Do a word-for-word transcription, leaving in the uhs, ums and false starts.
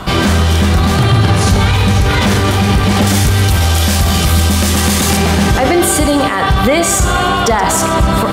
I've been sitting at this desk for